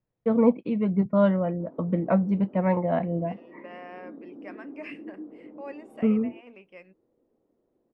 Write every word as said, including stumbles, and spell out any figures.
في أغنية إيه بالجيتار ولا بال- قصدي بالكمانجا ولا؟ بال بالكمانجا. هو لسه مم. قايلها لي كان